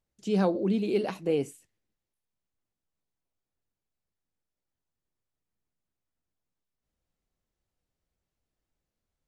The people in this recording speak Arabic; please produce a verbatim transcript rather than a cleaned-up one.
شفتيها وقولي لي ايه الاحداث.